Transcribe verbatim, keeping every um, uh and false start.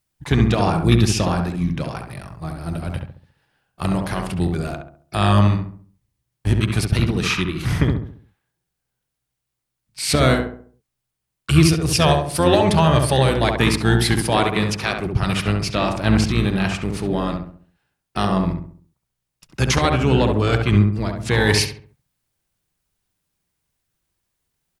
couldn't die. We decide that you die now. Like I, I don't, I'm not comfortable with that um, because people are shitty. so he's so for a long time I've followed like these groups who fight against capital punishment and stuff. Amnesty International for one. Um, they try to do a lot of work in like various